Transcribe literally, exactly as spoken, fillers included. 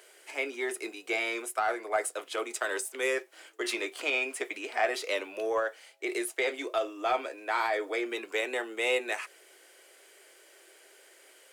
ten years in the game, starring the likes of Jodie Turner-Smith, Regina King, Tiffany Haddish, and more. It is FAMU alumni Wayman Vanderman.